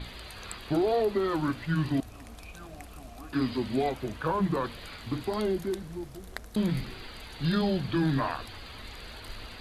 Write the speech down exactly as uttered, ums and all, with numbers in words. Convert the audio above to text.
For all their refusal of lawful conduct, Defiant Abe will believe you do not.